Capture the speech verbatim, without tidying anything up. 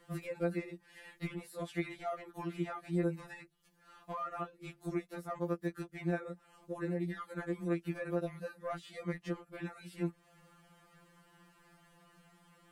என்பது டென்னிஸ் ஆஸ்திரேலியாவின் கொள்கையாக இருந்தது. ஆனால் இக்குறித்த சம்பவத்துக்கு பின்னர் உடனடியாக நடைமுறைக்கு வருவதாக ரஷ்யா மற்றும் பெலாரஸின்